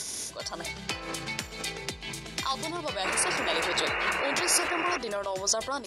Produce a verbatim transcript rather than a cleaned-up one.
কথা নাই আপোনাৰ বাবে আহিছে সোণালী ভিডিঅ' ঊনত্ৰিশ ছেপ্টেম্বৰৰ দিনৰ ন বজাৰ পৰা